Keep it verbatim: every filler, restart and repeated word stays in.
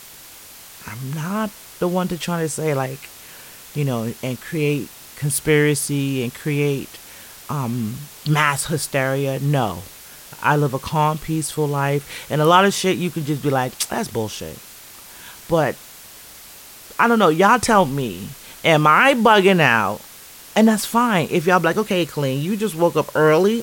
I'm not the one to try to say like, you know, and create conspiracy and create um, mass hysteria. No, I live a calm, peaceful life, and a lot of shit you could just be like, that's bullshit. But I don't know. Y'all tell me, am I bugging out? And that's fine. If y'all be like, okay, Colleen, you just woke up early